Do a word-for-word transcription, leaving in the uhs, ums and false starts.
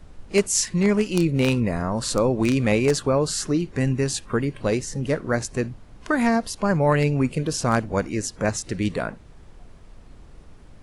It's nearly evening now, so we may as well sleep in this pretty place and get rested. Perhaps by morning we can decide what is best to be done.